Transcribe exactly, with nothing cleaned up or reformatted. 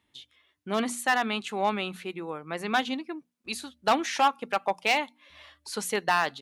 Não necessariamente o homem é inferior, mas imagino que isso dá um choque para qualquer sociedade,